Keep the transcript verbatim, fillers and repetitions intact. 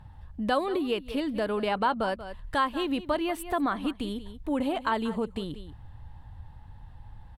दौंड येथील दरोड्याबाबत काही विपर्यस्त माहिती पुढे आली होती.